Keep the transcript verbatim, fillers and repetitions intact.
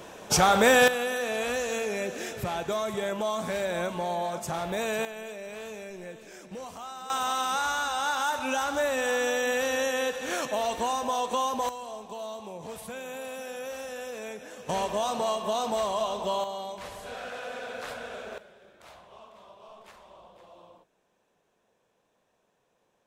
چمه فدای ماه ماتمه محرمه آقام آقام آقام حسین آقام آقام آقام